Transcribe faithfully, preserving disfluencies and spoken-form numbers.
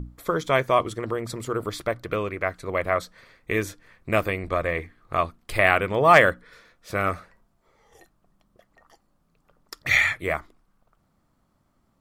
first I thought was going to bring some sort of respectability back to the White House is nothing but a, well, cad and a liar. So, yeah.